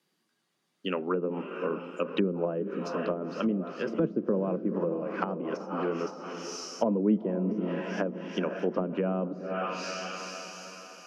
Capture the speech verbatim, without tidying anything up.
you know, rhythm or of doing life. And sometimes, I mean, especially for a lot of people that are like hobbyists and doing this on the weekends and have, you know, full-time jobs.